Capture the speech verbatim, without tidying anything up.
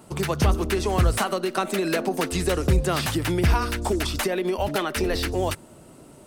Looking for transportation on a Saturday, canteen level for diesel or intern. She giving me her cool, she telling me all kind of things like she wants.